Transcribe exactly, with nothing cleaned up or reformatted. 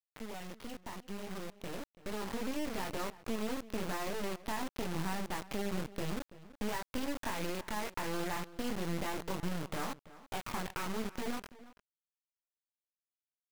লংকি পাটনি হৈছে ৰঘুবীৰ যাদৱ তিনিবাৰ নেতা সিনহাৰ জাতিৰ মিটিং ৰাতিৰ কাৰিকাৰ আৰু ৰাতি বিন্দাল অভিনীত এখন আমোদজনক